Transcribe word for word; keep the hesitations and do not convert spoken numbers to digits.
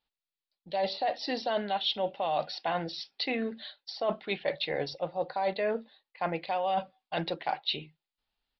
Daisetsuzan National Park spans two sub-prefectures of Hokkaido, Kamikawa, and Tokachi.